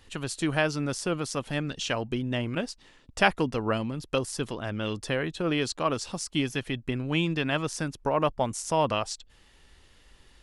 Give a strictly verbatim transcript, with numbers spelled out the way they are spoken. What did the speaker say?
Each of us two has, in the service of him that shall be nameless, tackled the Romans, both civil and military, till he has got as husky as if he'd been weaned and ever since brought up on sawdust.